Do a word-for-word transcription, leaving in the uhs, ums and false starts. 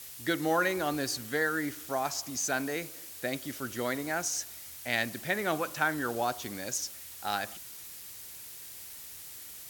Good morning on this very frosty Sunday. Thank you for joining us. And depending on what time you're watching this, uh, if